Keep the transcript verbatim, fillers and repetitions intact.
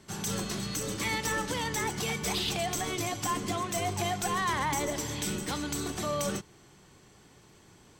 And I will not get to heaven if I don't let it ride. Coming for